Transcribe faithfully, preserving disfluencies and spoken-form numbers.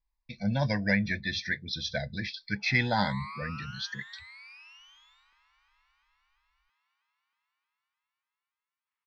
Another ranger district was established, the Chilan Ranger District.